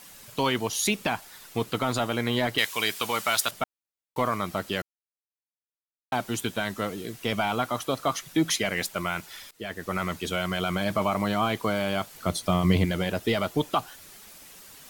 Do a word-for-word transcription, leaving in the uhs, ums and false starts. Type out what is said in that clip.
toivo sitä, mutta kansainvälinen jääkiekkoliitto voi päästä koronan takia. Pystytäänkö keväällä kaksituhattakaksikymmentäyksi järjestämään jääkiekon M M-kisoja? Me elämme epävarmoja aikoja ja katsotaan, mihin ne meidät vievät. Mutta